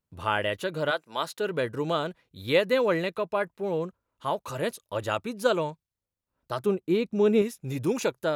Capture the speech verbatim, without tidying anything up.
भाड्याच्या घरांत मास्टर बॅडरूमांत येदें व्हडलें कपाट पळोवन हांव खरेंच अजापीत जालों. तातूंत एक मनीस न्हिदूंक शकता.